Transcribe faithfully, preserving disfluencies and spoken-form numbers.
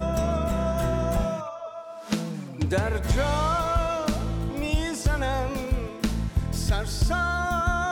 در جا میزنم سرسر